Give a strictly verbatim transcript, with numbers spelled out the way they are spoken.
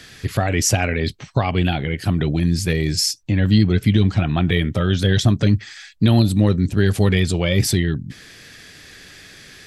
Friday, Saturday is probably not going to come to Wednesday's interview, but if you do them kind of Monday and Thursday or something, no one's more than three or four days away. So you're